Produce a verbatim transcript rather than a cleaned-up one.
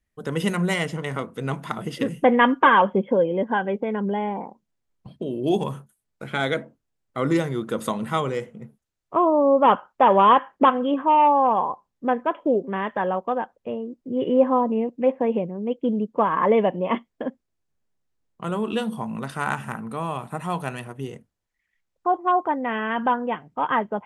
โอ้แต่ไม่ใช่น้ำแร่ใช่ไหมครับเป็นน้ำเปล่าเฉยเป็นน้ำเปล่าเฉยๆเลยค่ะไม่ใช่น้ำแร่ๆโอ้โหราคาก็เอาเรื่องอยู่เกือบสองเท่าเลยโอ้แบบแต่ว่าบางยี่ห้อมันก็ถูกนะแต่เราก็แบบเอ้ยยี่ห้อนี้ไม่เคยเห็นมันไม่กินดีกว่าอะไรแบบเนี้ย อ๋อแล้วเรื่องของราคาอาหารก็เท่าเท่ากันไหมครับพี่เท่าเท่ากันนะบางอย่างก็อาจจะแพ